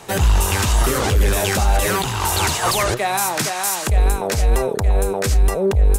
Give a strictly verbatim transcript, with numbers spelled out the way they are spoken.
Look at that body. I work out.